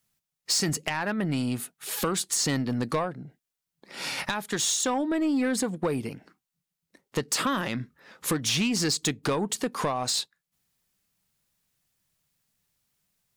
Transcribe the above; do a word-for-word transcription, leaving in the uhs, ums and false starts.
since Adam and Eve first sinned in the garden. After so many years of waiting, the time for Jesus to go to the cross